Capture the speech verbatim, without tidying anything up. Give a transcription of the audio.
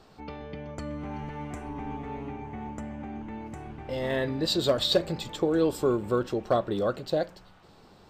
And this is our second tutorial for Virtual Property Architect.